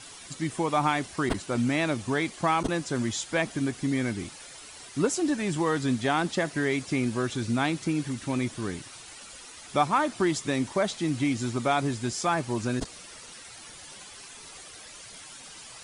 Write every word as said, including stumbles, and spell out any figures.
before the high priest, a man of great prominence and respect in the community. Listen to these words in John chapter eighteen, verses nineteen through twenty-three. The high priest then questioned Jesus about his disciples and his